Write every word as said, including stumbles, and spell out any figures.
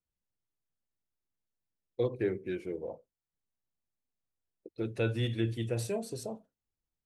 Ok, ok, je vois. Tu as dit de l'équitation, c'est ça?